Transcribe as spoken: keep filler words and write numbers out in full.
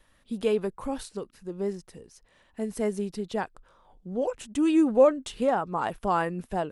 He gave a cross look to the visitors, and says he to Jack, "What do you want here, my fine fellow?"